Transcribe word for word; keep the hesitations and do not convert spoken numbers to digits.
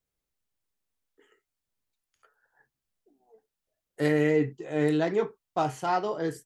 Eh, el año pasado, es,